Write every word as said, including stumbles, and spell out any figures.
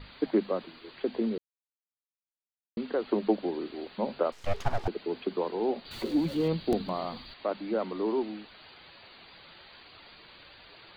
စစ်တွေပါတီကိုဖျက်သိမ်းတယ်ကဆုံပုဂ္ဂိုလ်တွေကိုနော်ဒါတဲ့တော့ဖြစ်သွားတော့ဦးချင်းပုံမှာပါတီကမလို့တော့ဘူး